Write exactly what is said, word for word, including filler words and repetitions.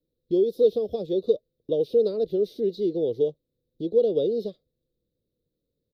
有一次上化学课，老师拿了瓶试剂跟我说：“你过来闻一下。”